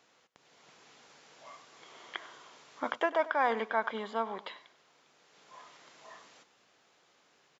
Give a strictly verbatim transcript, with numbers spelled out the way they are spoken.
а кто такая или как ее зовут